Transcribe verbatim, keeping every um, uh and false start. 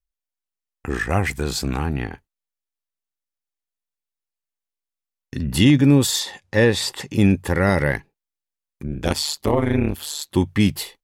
жажда знания. Dignus est intrare, достоин вступить.